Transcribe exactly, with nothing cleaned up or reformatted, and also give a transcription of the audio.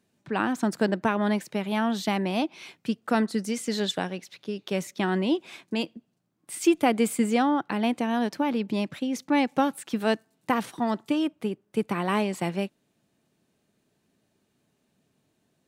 place. En tout cas, de par mon expérience, jamais. Puis comme tu dis, c'est juste, je vais leur expliquer qu'est-ce qu'il y en est. Mais si ta décision à l'intérieur de toi, elle est bien prise, peu importe ce qui va t'affronter, tu es à l'aise avec.